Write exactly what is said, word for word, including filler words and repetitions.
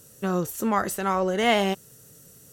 you know, smarts and all of that.